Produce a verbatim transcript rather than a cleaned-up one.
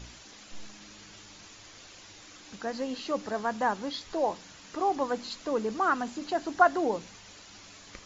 Покажи еще провода. Вы что, пробовать что ли? Мама, сейчас упаду.